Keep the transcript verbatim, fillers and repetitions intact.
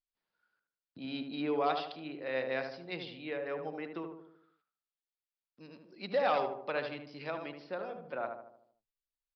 E, e eu acho que é, é a sinergia, é o momento ideal para a gente realmente celebrar